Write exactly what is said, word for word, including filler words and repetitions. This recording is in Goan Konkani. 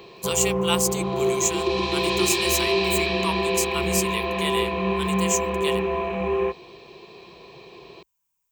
जशें प्लास्टीक पोल्युशन आनी तसले सायंटिफीक टॉपिक्स आमी सिलेक्ट केले आनी ते शूट केले.